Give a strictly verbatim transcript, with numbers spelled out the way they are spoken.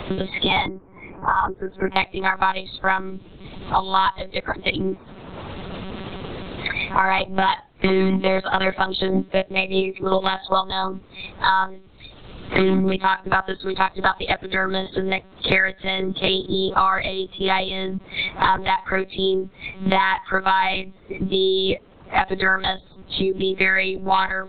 the skin. Um, so it's protecting our bodies from a lot of different things. All right, but um, there's other functions that may be a little less well known. Um, and we talked about this. We talked about the epidermis and the keratin, K E R A T I N, um, that protein that provides the epidermis to be very water